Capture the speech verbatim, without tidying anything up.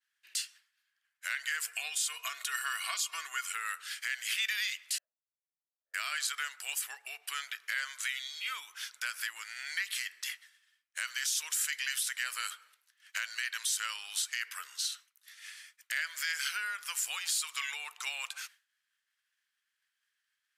And gave also unto her husband with her, and he did eat. The eyes of them both were opened, and they knew that they were naked. And they sewed fig leaves together, and made themselves aprons. And they heard the voice of the Lord God